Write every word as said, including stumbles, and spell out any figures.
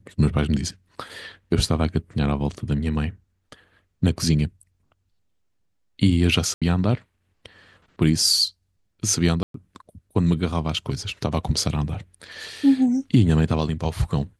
Os meus pais me dizem. Eu estava a gatinhar à volta da minha mãe, na cozinha, e eu já sabia andar, por isso sabia andar quando me agarrava às coisas, estava a começar a andar. Uhum. E a minha mãe estava a limpar o fogão.